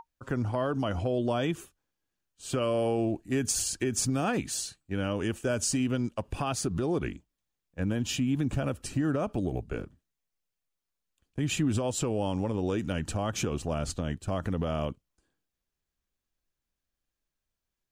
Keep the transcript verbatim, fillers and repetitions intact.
working hard my whole life. So it's it's nice, you know, if that's even a possibility. And then she even kind of teared up a little bit. I think she was also on one of the late night talk shows last night talking about